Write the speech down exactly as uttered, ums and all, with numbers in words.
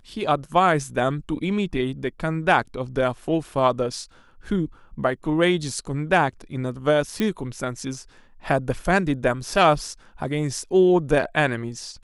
He advised them to imitate the conduct of their forefathers, who, by courageous conduct in adverse circumstances, had defended themselves against all their enemies.